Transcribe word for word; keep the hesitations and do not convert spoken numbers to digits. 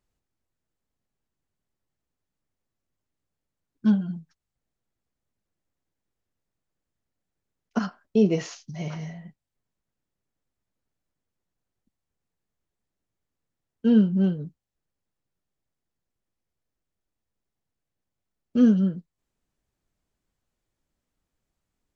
うん。あ、いいですね。うんうん。うんうん。